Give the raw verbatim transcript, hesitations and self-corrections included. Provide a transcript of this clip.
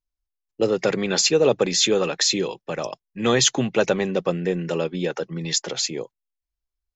La determinació de l'aparició de l'acció, però, no és completament dependent de la via d'administració.